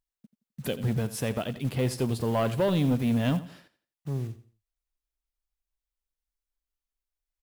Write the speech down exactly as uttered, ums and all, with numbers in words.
that we would say, but in case there was a large volume of email, hmm.